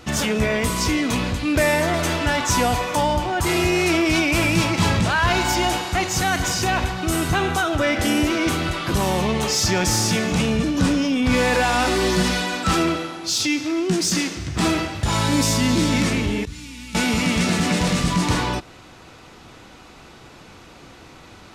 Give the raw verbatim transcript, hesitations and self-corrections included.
情的酒要来祝福你，爱情的恰恰唔通放袂记，可惜身边的人是不是不是你？